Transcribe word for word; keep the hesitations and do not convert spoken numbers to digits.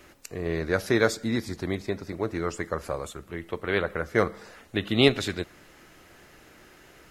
eh, de aceras y diecisiete mil ciento cincuenta y dos de calzadas. El proyecto prevé la creación de quinientos setenta